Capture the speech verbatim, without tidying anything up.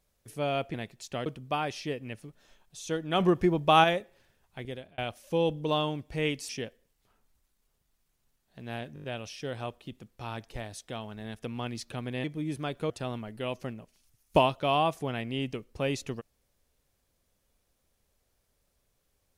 if uh, and I could start to buy shit, and if a certain number of people buy it, I get a, a full-blown paid ship. And that, that'll sure help keep the podcast going. And if the money's coming in, people use my code telling my girlfriend to fuck off when I need the place to...